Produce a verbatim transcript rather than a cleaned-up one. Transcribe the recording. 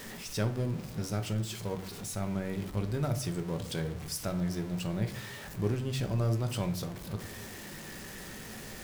Chciałbym zacząć od samej ordynacji wyborczej w Stanach Zjednoczonych, bo różni się ona znacząco.